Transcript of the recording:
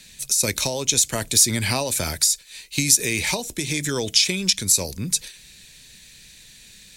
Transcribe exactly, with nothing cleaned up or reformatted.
psychologist practicing in Halifax. He's a health behavioral change consultant.